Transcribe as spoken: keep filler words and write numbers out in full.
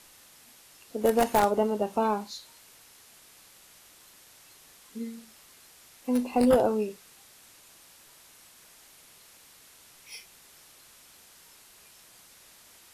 وده دفع وده ما دفعش. كانت حلوة قوي.